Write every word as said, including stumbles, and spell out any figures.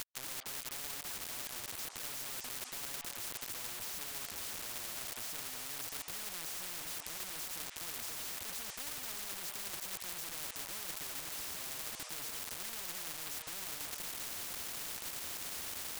It's important that we understand a few things about the Royal Family. Uh, because we don't really understand